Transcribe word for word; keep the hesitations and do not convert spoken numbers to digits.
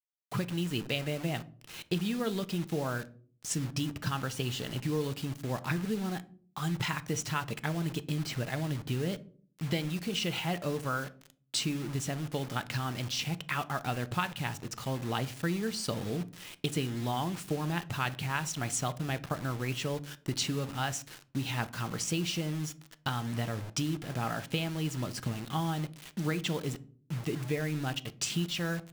quick and easy, bam, bam, bam. If you are looking for some deep conversation, if you are looking for, I really want to unpack this topic, I want to get into it, I want to do it, then you can, should head over to the sevenfold dot com and check out our other podcast. It's called Life for Your Soul. It's a long format podcast. Myself and my partner, Rachel, the two of us, we have conversations um, that are deep about our families and what's going on. Rachel is very much a teacher.